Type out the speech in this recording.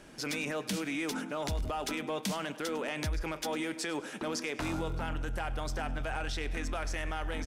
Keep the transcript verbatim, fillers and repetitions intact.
So me, he'll do to you. No holds barred, we both running through. And now he's coming for you too. No escape, we will climb to the top. Don't stop, never out of shape. His box and my rings.